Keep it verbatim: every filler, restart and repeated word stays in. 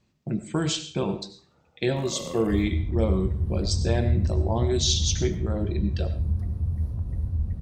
When first built, Aylesbury Road was then the longest straight road in Dublin.